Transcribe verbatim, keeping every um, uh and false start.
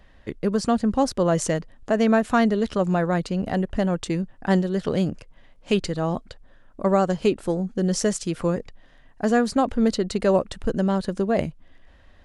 It was not impossible, I said, that they might find a little of my writing, and a pen or two, and a little ink. Hated art, or rather hateful the necessity for it, as I was not permitted to go up to put them out of the way.